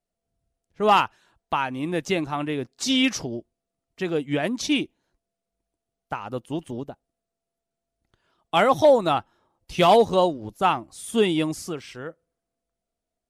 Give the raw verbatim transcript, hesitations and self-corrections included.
是吧？把您的健康这个基础，这个元气打得足足的。而后呢，调和五脏，顺应四时，